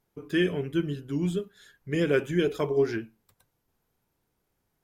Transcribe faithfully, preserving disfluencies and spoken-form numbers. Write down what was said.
adoptée en deux mille douze, mais elle a dû être abrogée.